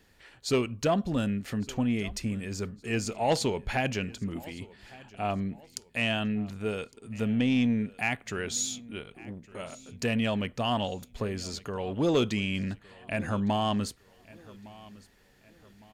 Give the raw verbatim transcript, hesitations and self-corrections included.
So Dumplin' from twenty eighteen is a is also a pageant movie, um, and the the main actress uh, uh, Danielle McDonald plays this girl Willowdean, and her mom is